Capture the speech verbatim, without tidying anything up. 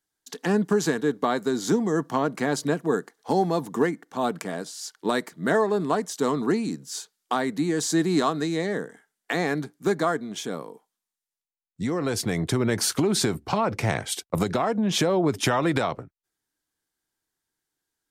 and presented by the Zoomer Podcast Network, home of great podcasts like Marilyn Lightstone Reads, Idea City on the Air, and The Garden Show. You're listening to an exclusive podcast of The Garden Show with Charlie Dobbin.